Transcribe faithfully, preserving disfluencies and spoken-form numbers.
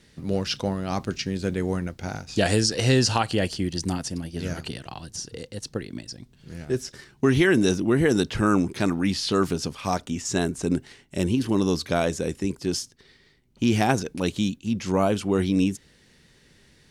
more scoring opportunities than they were in the past. Yeah, his his hockey I Q does not seem like he's yeah. a rookie at all. It's it's pretty amazing. Yeah. It's we're hearing this we're hearing the term kind of resurface of hockey sense, and and he's one of those guys I think just he has it. Like he he drives where he needs.